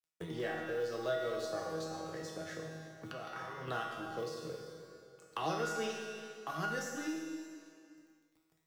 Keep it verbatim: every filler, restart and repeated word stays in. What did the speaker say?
Yeah, there's a Lego Star Wars Holiday Special, but I will not come close to it. Honestly, honestly,